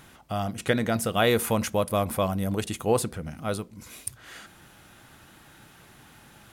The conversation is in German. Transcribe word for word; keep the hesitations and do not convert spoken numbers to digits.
Ähm, ich kenne eine ganze Reihe von Sportwagenfahrern, die haben richtig große Pimmel. Also